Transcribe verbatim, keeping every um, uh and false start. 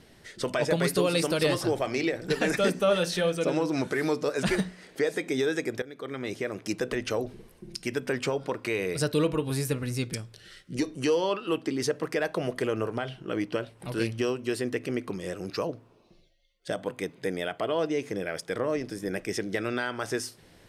Son países. ¿Cómo estuvo la historia? Somos, somos como familia. todos, todos los shows. Son somos como primos. Todos. Es que fíjate que yo desde que entré a Unicornio me dijeron, quítate el show. Quítate el show porque... O sea, tú lo propusiste al principio. Yo, yo lo utilicé porque era como que lo normal, lo habitual. Entonces okay. yo, yo sentía que mi comedia era un show. O sea, porque tenía la parodia y generaba este rollo. Entonces tenía que ser... Ya no nada más es